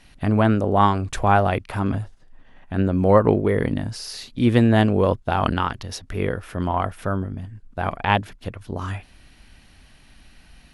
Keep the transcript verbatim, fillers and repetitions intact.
And when the long twilight cometh, and the mortal weariness, even then wilt thou not disappear from our firmament, thou advocate of life.